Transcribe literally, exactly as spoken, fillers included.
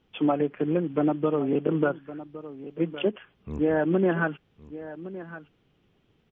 ሶማሌ ክልል በነበረው የድንበር ግጭት የምን ያህል የምን ያህል